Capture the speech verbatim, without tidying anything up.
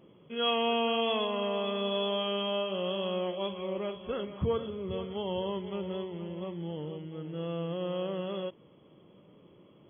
يا عبرة كل مؤمن ومؤمنة